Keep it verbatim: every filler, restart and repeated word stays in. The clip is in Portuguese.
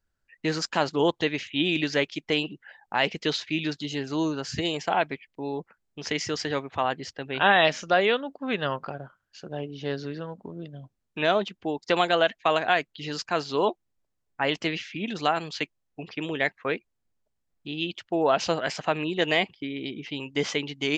Jesus casou, teve filhos, aí que tem, aí que tem os filhos de Jesus, assim, sabe? Tipo, não sei se você já ouviu falar disso também. Ah, essa daí eu nunca vi não, cara. Essa daí de Jesus eu nunca vi não. Não, tipo, tem uma galera que fala, ah, que Jesus casou, aí ele teve filhos lá, não sei com que mulher que foi. E, tipo, essa, essa família, né, que, enfim, descende dele,